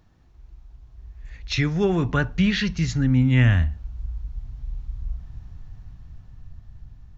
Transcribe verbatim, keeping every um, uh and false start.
Чего вы подпишитесь на меня?